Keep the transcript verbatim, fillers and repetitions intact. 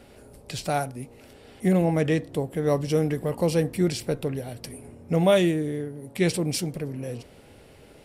testardi. Io non ho mai detto che avevo bisogno di qualcosa in più rispetto agli altri. Non ho mai chiesto nessun privilegio.